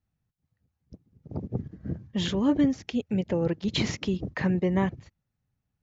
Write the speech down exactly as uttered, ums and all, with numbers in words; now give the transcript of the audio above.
Жлобинский металлургический комбинат.